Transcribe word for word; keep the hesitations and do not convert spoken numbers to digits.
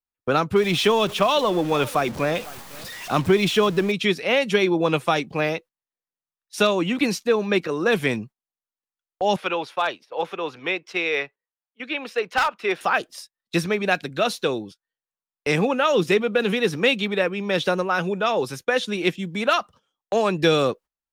But I'm pretty sure Charlo would want to fight Plant. I'm pretty sure Demetrius Andrade would want to fight Plant. So you can still make a living off of those fights, off of those mid-tier, you can even say top-tier fights, just maybe not the gustos. And who knows? David Benavidez may give you that rematch down the line. Who knows? Especially if you beat up on the